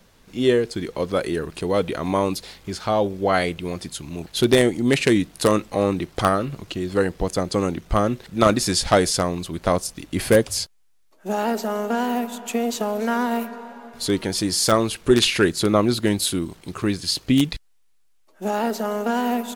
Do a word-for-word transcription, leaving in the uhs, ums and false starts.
ear to the other ear, okay, while the amount is how wide you want it to move. So then you make sure you turn on the pan, okay, it's very important, turn on the pan. Now this is how it sounds without the effects. Vibes on vibes, drinks all night. So you can see it sounds pretty straight. So now I'm just going to increase the speed. Vibes on vibes.